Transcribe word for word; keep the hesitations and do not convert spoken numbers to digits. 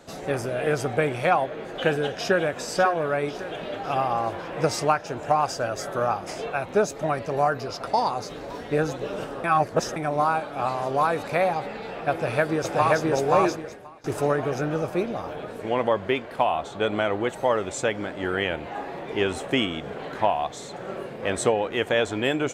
is a, is a big help because it should accelerate uh, the selection process for us. At this point, the largest cost is now listing a live, uh, live calf at the heaviest, the heaviest weight before he goes into the feedlot. One of our big costs, it doesn't matter which part of the segment you're in, is feed costs. And so if as an industry